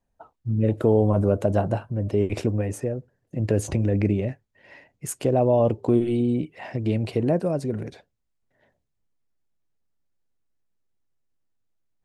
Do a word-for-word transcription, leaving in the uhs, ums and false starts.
मेरे को मत बता ज्यादा, मैं देख लूंगा इसे अब। इंटरेस्टिंग लग रही है। इसके अलावा और कोई गेम खेल रहा है तो आजकल फिर?